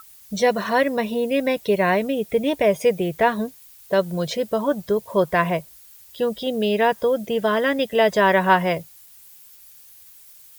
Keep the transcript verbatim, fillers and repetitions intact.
जब हर महीने मैं किराए में इतने पैसे देता हूँ, तब मुझे बहुत दुख होता है, क्योंकि मेरा तो दिवाला निकला जा रहा है।